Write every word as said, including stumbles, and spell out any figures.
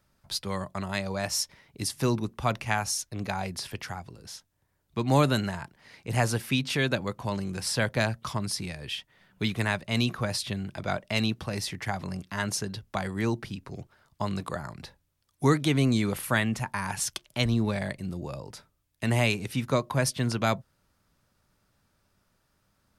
App Store on iOS is filled with podcasts and guides for travelers. But more than that, it has a feature that we're calling the Cerca Concierge, where you can have any question about any place you're traveling answered by real people on the ground. We're giving you a friend to ask anywhere in the world. And hey, if you've got questions about